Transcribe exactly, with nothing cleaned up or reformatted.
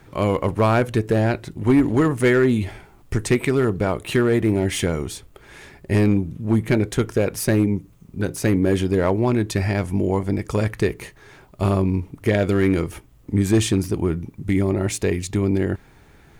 uh, arrived at that. We, we're very particular about curating our shows, and we kind of took that same that same measure there. I wanted to have more of an eclectic um, gathering of musicians that would be on our stage doing their